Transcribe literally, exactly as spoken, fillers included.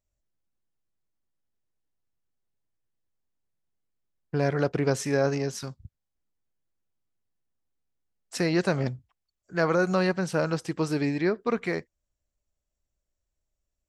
Claro, la privacidad y eso. Sí, yo también. La verdad no había pensado en los tipos de vidrio porque